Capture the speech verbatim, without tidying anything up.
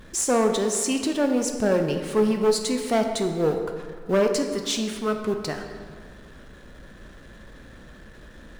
Soldier, seated on his pony, for he was too fat to walk, waited the chief Maputa.